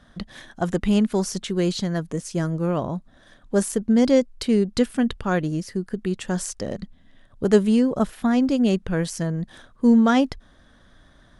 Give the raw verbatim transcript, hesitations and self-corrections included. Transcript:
of the painful situation of this young girl was submitted to different parties who could be trusted, with a view of finding a person who might